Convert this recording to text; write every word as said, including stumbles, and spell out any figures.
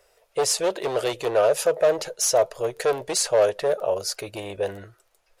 Es wird im Regionalverband Saarbrücken bis heute ausgegeben.